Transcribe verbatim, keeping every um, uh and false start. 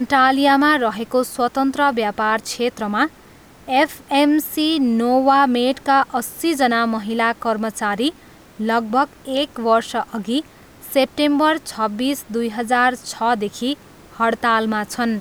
अन्टालियामा रहेको स्वतन्त्र व्यापार क्षेत्रमा एफएमसी नोवामेडका अस्सीजना महिला कर्मचारी लगभग एक वर्षअघि सेप्टेम्बर छब्बिस दुई हजार छदेखि हडतालमा छन्।